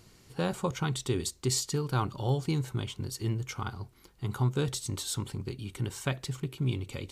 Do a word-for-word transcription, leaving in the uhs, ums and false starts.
therefore trying to do is distill down all the information that's in the trial and convert it into something that you can effectively communicate